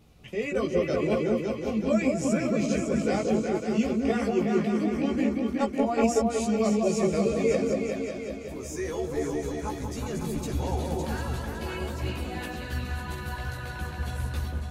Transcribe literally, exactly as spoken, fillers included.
Reina o jogador com dois anos de contrato e um cargo no clube após sua aposentadoria. Você ouviu Rapidinhas do Futebol.